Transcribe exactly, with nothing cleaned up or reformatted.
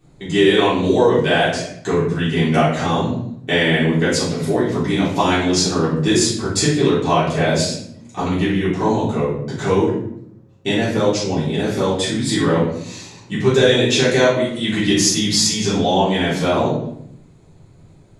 Get in on more of that, go to pregame dot com, and we've got something for you for being a fine listener of this particular podcast. I'm going to give you a promo code, the code N F L twenty, N F L twenty. You put that in at checkout, you could get Steve's season-long N F L.